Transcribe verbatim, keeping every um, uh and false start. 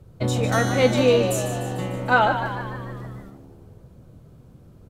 And she arpeggiates up.